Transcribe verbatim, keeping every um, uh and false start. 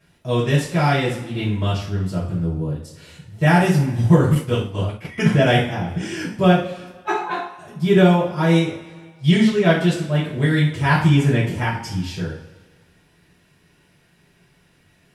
oh, this guy is eating mushrooms up in the woods. That is more of the look that I have. But, you know, I usually I'm just like wearing khakis and a cat t-shirt.